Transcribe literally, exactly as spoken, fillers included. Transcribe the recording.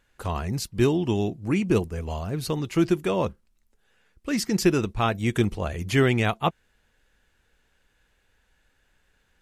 kinds build or rebuild their lives on the truth of God. Please consider the part you can play during our up